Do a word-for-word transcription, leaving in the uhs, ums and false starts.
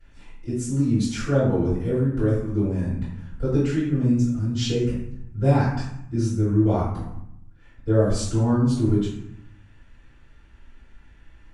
Its leaves tremble with every breath of the wind, but the tree remains unshaken. That is the Ruach. There are storms to which